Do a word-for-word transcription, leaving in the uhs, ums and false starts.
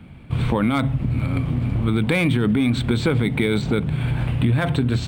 for not, uh, the danger of being specific is that you have to decide